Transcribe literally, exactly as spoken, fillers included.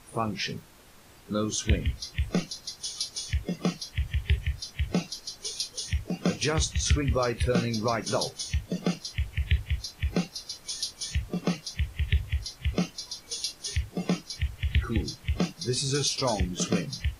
function, no swing. Adjust swing by turning right knob. Cool. This is a strong swing.